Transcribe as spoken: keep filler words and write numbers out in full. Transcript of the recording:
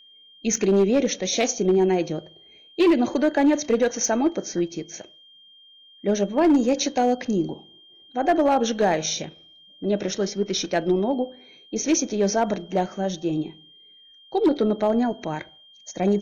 Искренне верю, что счастье меня найдет. Или на худой конец придется самой подсуетиться. Лежа в ванне, я читала книгу. Вода была обжигающая. Мне пришлось вытащить одну ногу и свесить ее за борт для охлаждения. Комнату наполнял пар. Страницы